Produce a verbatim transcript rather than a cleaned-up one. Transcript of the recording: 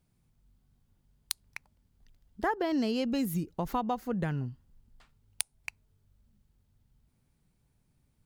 Da bɛn na yɛbɛzi ɔfabafo da no?